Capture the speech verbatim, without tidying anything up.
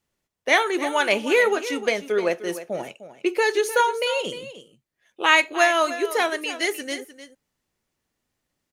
They don't even want to hear what you've been through at this point because you're so mean. Like, well, you telling me this and this.